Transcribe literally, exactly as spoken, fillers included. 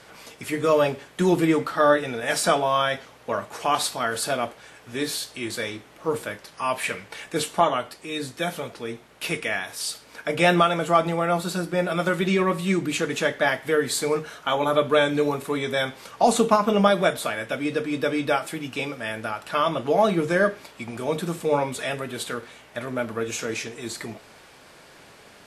If you're going dual video card in an S L I or a Crossfire setup, this is a perfect option. This product is definitely kick-ass. Again, my name is Rodney Reynolds. This has been another video review. Be sure to check back very soon. I will have a brand new one for you then. Also pop into my website at w w w dot three d game man dot com, and while you're there, you can go into the forums and register. And remember, registration is complete.